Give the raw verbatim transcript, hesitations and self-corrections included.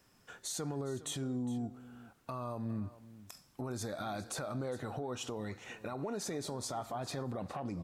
similar to, um, what is it, uh, to American Horror Story. And I want to say it's on Sci-Fi Channel, but I'm probably